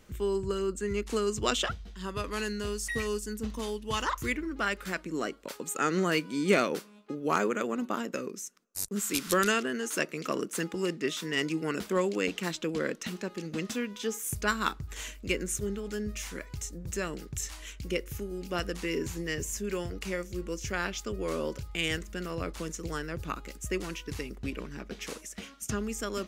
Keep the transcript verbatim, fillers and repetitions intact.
full loads in your clothes washer? How about running those clothes in some cold water? Freedom to buy crappy light bulbs. I'm like, yo, why would I want to buy those? Let's see, Burnout in a Second, call it Simple Edition, and you want to throw away cash to wear a tank top in winter? Just stop. Getting swindled and tricked. Don't. Get fooled by the business who don't care if we both trash the world and spend all our coins to line their pockets. They want you to think we don't have a choice. It's time we celebrate